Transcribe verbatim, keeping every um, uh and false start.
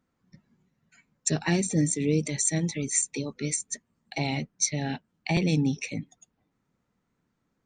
The Athens Reader Centre is still based at uh, Ellinikon.